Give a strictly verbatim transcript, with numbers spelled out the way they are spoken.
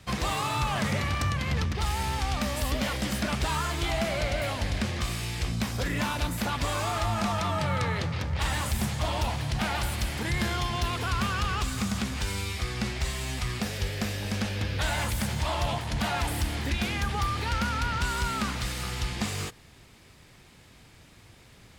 Смерть и страдания рядом с тобой. эс о эс природа. эс о эс тревога.